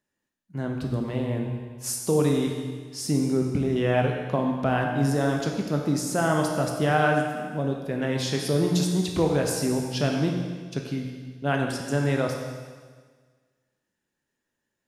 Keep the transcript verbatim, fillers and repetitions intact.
nem tudom én, story, single player, kampány, izé, hanem csak itt van tíz szám, azt, azt jelz, van ötven nehézség, szóval nincs, nincs progresszió, semmi, csak így rányomsz egy zenére, azt